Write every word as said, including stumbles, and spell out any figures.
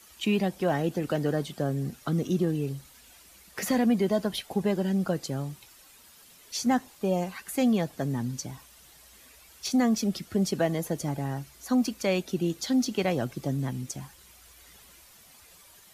주일학교 아이들과 놀아주던 어느 일요일, 그 사람이 느닷없이 고백을 한 거죠. 신학대 학생이었던 남자. 신앙심 깊은 집안에서 자라 성직자의 길이 천직이라 여기던 남자.